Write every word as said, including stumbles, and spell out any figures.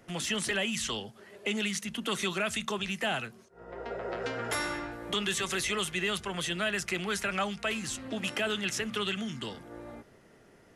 La promoción se la hizo en el Instituto Geográfico Militar, donde se ofreció los videos promocionales que muestran a un país ubicado en el centro del mundo.